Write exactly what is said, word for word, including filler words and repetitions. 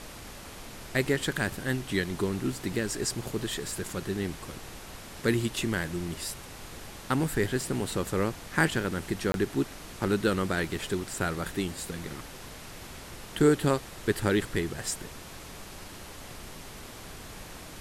اگرچه قطعاً جیانی گندوز دیگه از اسم خودش استفاده نمی‌کنه، ولی هیچی معلوم نیست. اما فهرست مسافرها هر چقدر که جالب بود، حالا دانا برگشته بود سر وقت اینستاگرام. تویوتا به تاریخ پیوسته.